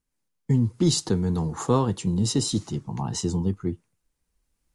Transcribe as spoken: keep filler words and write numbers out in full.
Une piste menant au fort est une nécessité pendant la saison des pluies.